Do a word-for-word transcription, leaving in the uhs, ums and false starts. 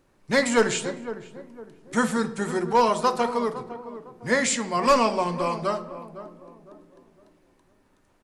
Ne güzel işte. Püfür püfür boğazda takılırdı. Ne işin var lan Allah'ın dağında?